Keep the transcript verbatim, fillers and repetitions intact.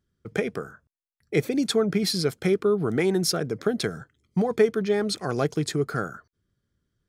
The paper. If any torn pieces of paper remain inside the printer, more paper jams are likely to occur.